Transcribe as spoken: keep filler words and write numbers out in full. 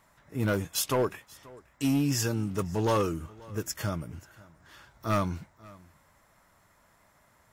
you know, start easing the blow that's coming. Um,